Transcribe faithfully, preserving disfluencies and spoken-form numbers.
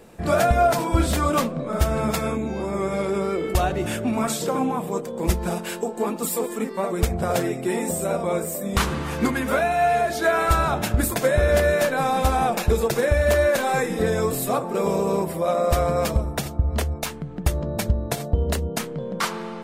Eu juro mesmo. Mas calma, vou te contar o quanto sofri pra aguentar. E quem sabe assim não me veja, me supera. Deus opera e eu só prova.